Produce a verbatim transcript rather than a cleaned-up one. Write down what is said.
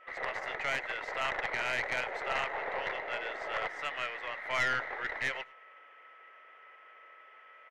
Must have tried to stop the guy, got him stopped and told him that his uh, semi was on fire. We're able